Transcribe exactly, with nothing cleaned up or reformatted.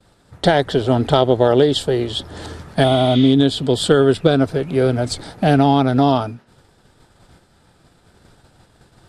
taxes on top of our lease fees, uh, municipal service benefit units, and on and on.